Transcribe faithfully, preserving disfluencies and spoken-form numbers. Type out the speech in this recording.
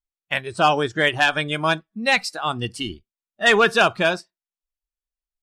And it's always great having him on Next on the Tee. Hey, what's up, cuz?